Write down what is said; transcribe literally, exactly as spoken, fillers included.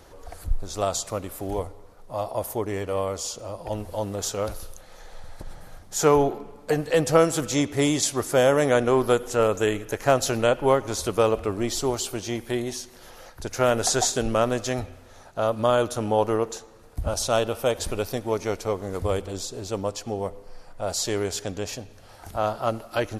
his last twenty-four uh, or forty-eight hours uh, on, on this earth. So in, in terms of G Ps referring, I know that uh, the, the Cancer Network has developed a resource for G Ps to try and assist in managing uh, mild to moderate uh, side effects, but I think what you're talking about is, is a much more uh, serious condition. Uh, and I can